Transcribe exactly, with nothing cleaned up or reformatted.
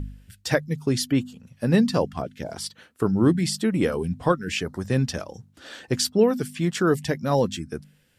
Technically Speaking, an Intel podcast from Ruby Studio in partnership with Intel. Explore the future of technology that